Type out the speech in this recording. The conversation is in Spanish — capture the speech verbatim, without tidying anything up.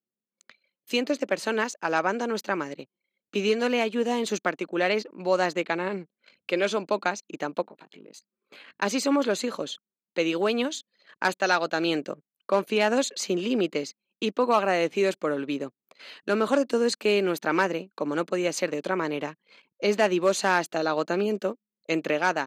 Cientos de personas alabando a nuestra Madre, pidiéndole ayuda en sus particulares bodas de Canaán, que no son pocas y tampoco fáciles. Así somos los hijos, pedigüeños hasta el agotamiento, confiados sin límites y poco agradecidos por olvido. Lo mejor de todo es que nuestra Madre, como no podía ser de otra manera, es dadivosa hasta el agotamiento, entregada